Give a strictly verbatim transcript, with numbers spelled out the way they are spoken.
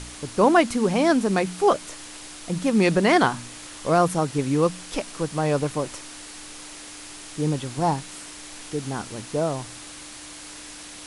Let go my two hands and my foot, and give me a banana, or else I'll give you a kick with my other foot. The image of Rex did not let go.